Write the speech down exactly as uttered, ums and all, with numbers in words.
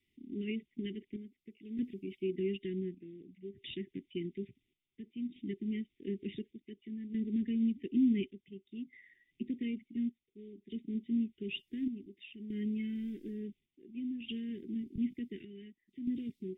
no jest nawet ponad sto kilometrów, jeśli dojeżdżamy do dwóch, trzech pacjentów. Pacjenci natomiast w ośrodku stacjonarnym wymagają nieco innej opieki i tutaj w związku z rosnącymi kosztami utrzymania wiemy, że no niestety, ale ceny rosną.